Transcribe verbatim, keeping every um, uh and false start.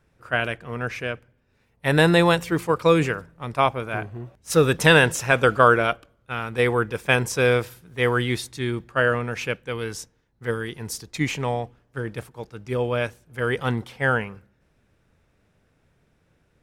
democratic ownership. And then they went through foreclosure on top of that. Mm-hmm. So the tenants had their guard up. Uh, they were defensive. They were used to prior ownership that was very institutional, very difficult to deal with, very uncaring.